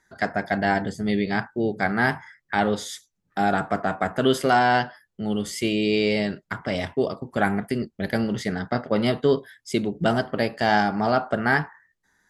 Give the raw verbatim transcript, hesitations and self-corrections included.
kata-kata dosen bimbing aku karena harus eh, rapat-rapat terus lah ngurusin apa ya aku aku kurang ngerti mereka ngurusin apa pokoknya tuh sibuk banget mereka malah pernah